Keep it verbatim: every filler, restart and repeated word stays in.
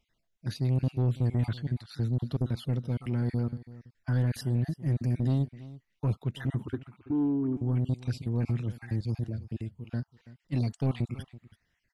Así en un bus de viaje, entonces no tuve la suerte de haberla ido a ver al cine. Entendí o escuché mejor muy bonitas y buenas referencias de la película, el actor incluso.